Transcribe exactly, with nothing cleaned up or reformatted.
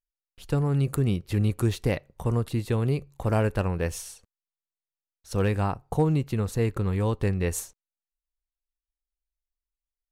人の肉に受肉してこの地上に来られたのです。それが今日の聖句の要点です。